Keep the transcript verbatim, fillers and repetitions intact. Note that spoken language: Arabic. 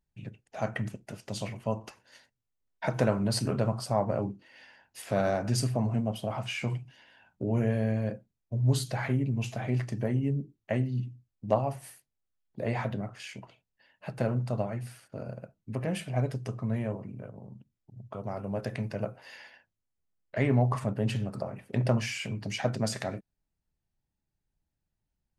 اللي بتتحكم في الت- في التصرفات، حتى لو الناس اللي قدامك صعبة قوي. فدي صفة مهمة بصراحة في الشغل. و- ومستحيل مستحيل تبين أي ضعف لأي حد معاك في الشغل، حتى لو أنت ضعيف. آه، ما بتكلمش في الحاجات التقنية وال- ومعلوماتك أنت، لا. أي موقف ما تبينش إنك ضعيف، أنت مش أنت مش حد ماسك عليك.